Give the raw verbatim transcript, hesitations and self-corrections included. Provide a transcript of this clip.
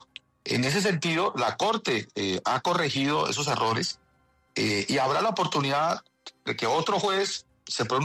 En ese sentido, la Corte eh, ha corregido esos errores eh, y habrá la oportunidad de que otro juez se pronuncie